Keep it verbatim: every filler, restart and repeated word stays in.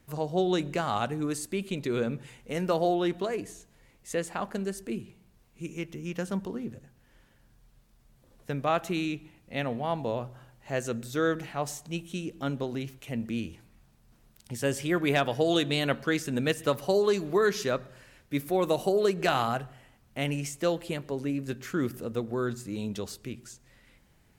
of a holy God who is speaking to him in the holy place. He says, how can this be? He, it, he doesn't believe it. Thembati Anawamba has observed how sneaky unbelief can be. He says, here we have a holy man, a priest in the midst of holy worship before the holy God, and he still can't believe the truth of the words the angel speaks.